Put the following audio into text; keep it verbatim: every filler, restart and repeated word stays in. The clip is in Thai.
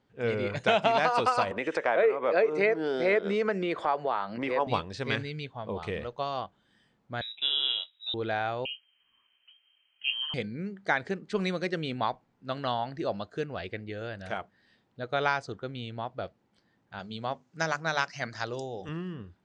เออจากทีแรกสดใสนี่ก็จะกลายเป็นว่าแบบเทปเทปนี้มันมีความหวังมีความหวังใช่ไหมเทปนี้มีความหวังแล้วก็มาดูแล้วเห็นการขึ้นช่วงนี้มันก็จะมีม็อบน้องๆที่ออกมาเคลื่อนไหวกันเยอะนะครับแล้วก็ล่าสุดก็มีม็อบแบบอ่ามีม็อบน่ารักน่ารักแฮมทาโร่